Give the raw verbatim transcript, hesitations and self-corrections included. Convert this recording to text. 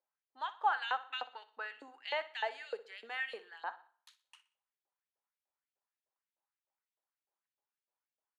Mọ́kànlá papọ̀ pẹ̀lú ẹẹ́ta yóò jẹ́ mẹ́rìnlá.